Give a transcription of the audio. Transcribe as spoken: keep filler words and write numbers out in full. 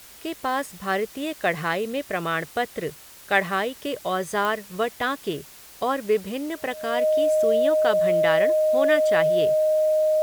के पास भारतीय कढ़ाई में प्रमाणपत्र, कढ़ाई के औज़ार व टाँके और विभिन्न प्रकार की सुइयों का भंडारण होना चाहिए।